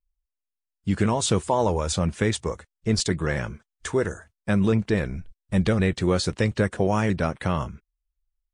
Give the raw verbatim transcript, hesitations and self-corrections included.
You can also follow us on Facebook, Instagram, Twitter, and LinkedIn, and donate to us at think tech hawaii dot com.